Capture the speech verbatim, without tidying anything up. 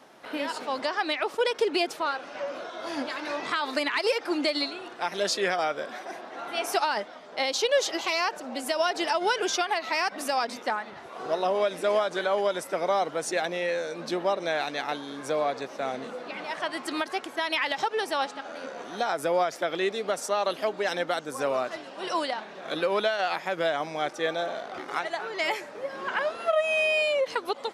فوقها ما يعوفوا لك البيت فارغ يعني ومحافظين عليك ومدللين. احلى شيء هذا. زين سؤال، شنو الحياة بالزواج الأول وشلون الحياة بالزواج الثاني؟ والله هو الزواج الأول استقرار بس يعني انجبرنا يعني على الزواج الثاني. يعني أخذت مرتك الثانية على حب لو زواج تقليدي؟ لا زواج تقليدي بس صار الحب يعني بعد الزواج. والأولى؟ الأولى أحبها أماتينا. الأولى عمري حب الطفل.